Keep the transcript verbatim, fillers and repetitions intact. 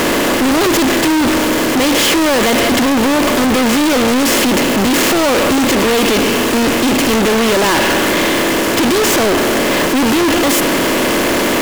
We wanted to make sure that it will work on the real newsfeed before integrating it in the real app. To do so, we built a